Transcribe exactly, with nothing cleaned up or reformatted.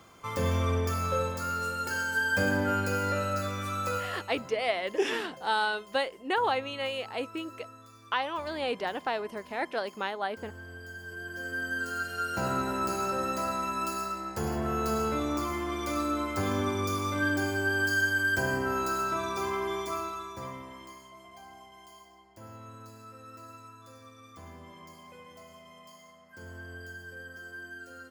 I did. Um, but no, I mean, I, I think I don't really identify with her character. Like, my life and